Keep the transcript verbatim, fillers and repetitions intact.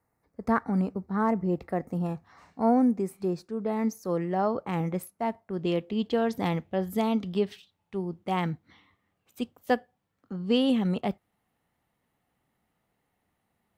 तथा उन्हें उपहार भेंट करते हैं। On this day students show love and respect to their teachers and present gift to them. शिक्षक वे हमें